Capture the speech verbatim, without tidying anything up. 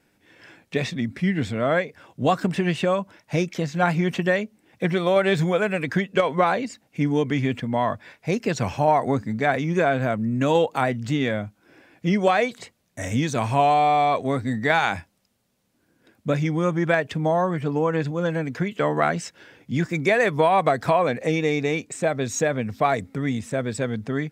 Destiny Peterson, all right? Welcome to the show. Hake is not here today. If the Lord is willing and the creek don't rise, he will be here tomorrow. Hake is a hard-working guy. You guys have no idea. He's white, and he's a hard-working guy. But he will be back tomorrow if the Lord is willing and the creek don't rise. You can get involved by calling eight eight eight, seven seven five, three seven seven three.